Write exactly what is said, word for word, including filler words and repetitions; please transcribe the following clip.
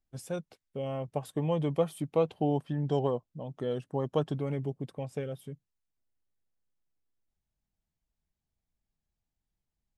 sept, ben, parce que moi, de base, je suis pas trop film d'horreur. Donc, euh, je pourrais pas te donner beaucoup de conseils là-dessus.